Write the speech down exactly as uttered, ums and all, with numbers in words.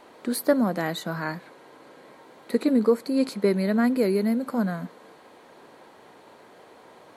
دوست مادر شوهر، تو که میگفتی یکی بمیره من گریه نمی کنم.